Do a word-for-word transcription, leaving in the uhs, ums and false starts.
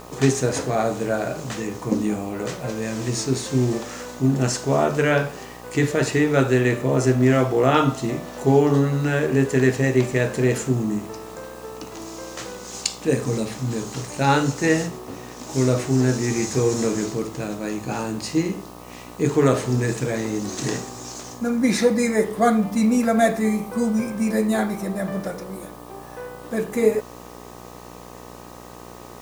Questa squadra del Cordiolo aveva messo su una squadra che faceva delle cose mirabolanti con le teleferiche a tre funi, cioè con la fune portante, con la fune di ritorno che portava i ganci e con la fune traente. Non vi so dire quanti mila metri cubi di legnami che mi hanno portato via, perché